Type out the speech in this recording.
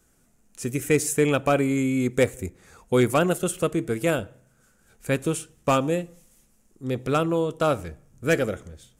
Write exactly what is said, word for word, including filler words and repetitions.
Σε τι θέση θέλει να πάρει παίχτη. Ο Ιβάν είναι αυτός που θα πει: παιδιά, φέτος πάμε με πλάνο τάδε. δέκα δραχμές.